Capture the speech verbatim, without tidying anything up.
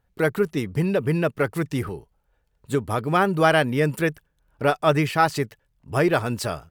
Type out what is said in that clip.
प्रकृति भिन्न भिन्न प्रकृति हो जो भगवान्द्वारा नियन्त्रित र अधिशासित भइरहन्छ।